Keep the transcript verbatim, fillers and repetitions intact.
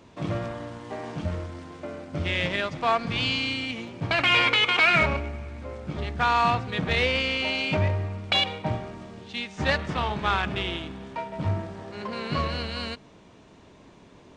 cares for me. She calls me baby. She sits on my knee.